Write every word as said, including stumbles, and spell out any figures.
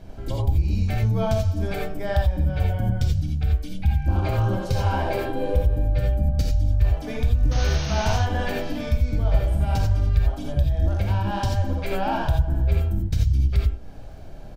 but we grew up together. I'm a child. Things are fine and she was sad, but whenever I would cry,